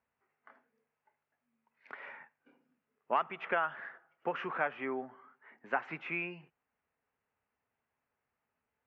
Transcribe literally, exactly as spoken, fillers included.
Lampička, pošucháš ju, zasyčí